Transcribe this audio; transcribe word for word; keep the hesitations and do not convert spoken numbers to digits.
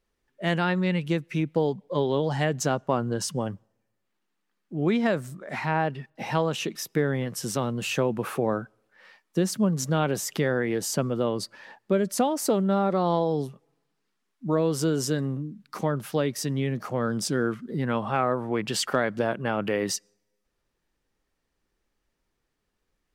And I'm going to give people a little heads up on this one. We have had hellish experiences on the show before. This one's not as scary as some of those, but it's also not all roses and cornflakes and unicorns, or, you know, however we describe that nowadays.